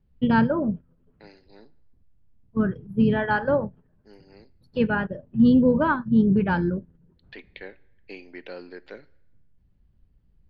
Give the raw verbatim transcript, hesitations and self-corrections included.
डालो हम्म। और जीरा डालो। हम्म। उसके बाद हींग होगा, हींग भी डाल लो। ठीक है, हींग भी डाल देता है।